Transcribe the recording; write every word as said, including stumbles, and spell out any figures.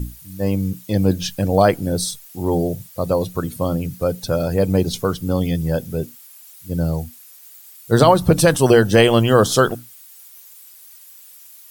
name, image, and likeness rule. Thought that was pretty funny, but uh, he hadn't made his first million yet. But, you know, there's always potential there, Jalen. You're a certain